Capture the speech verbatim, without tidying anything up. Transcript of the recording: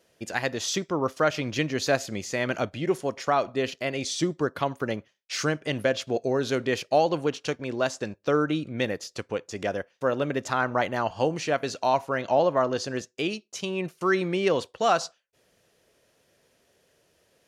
I had this super refreshing ginger sesame salmon, a beautiful trout dish, and a super comforting shrimp and vegetable orzo dish, all of which took me less than thirty minutes to put together. For a limited time right now, Home Chef is offering all of our listeners eighteen free meals plus